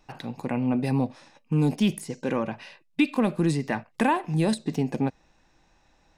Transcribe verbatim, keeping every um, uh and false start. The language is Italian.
ancora non abbiamo notizie per ora. Piccola curiosità, tra gli ospiti internazionali